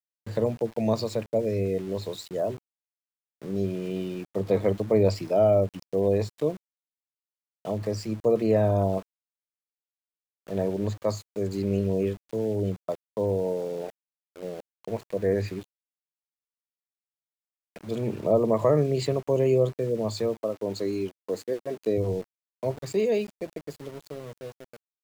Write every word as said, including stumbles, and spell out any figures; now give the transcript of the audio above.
proteger un poco más acerca de lo social y proteger tu privacidad y todo esto, aunque sí podría en algunos casos disminuir tu impacto, ¿cómo se podría decir? Pues, a lo mejor al inicio no podría ayudarte demasiado para conseguir pues gente, o aunque sí hay gente que se le gusta